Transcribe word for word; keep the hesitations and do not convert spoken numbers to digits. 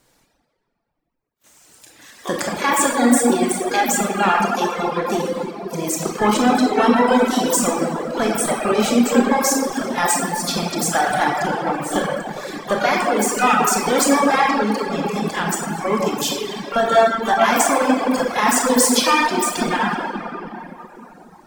The capacitance is epsilon naught A over D. It is proportional to one over E, so when plate separation triples, the capacitance changes by a factor of one third. The battery is gone, so there's no battery to maintain constant voltage, but the, the isolated capacitor's charges cannot